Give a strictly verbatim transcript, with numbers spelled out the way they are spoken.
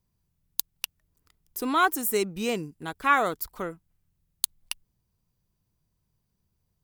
Tomatoes ebien na carrot kor.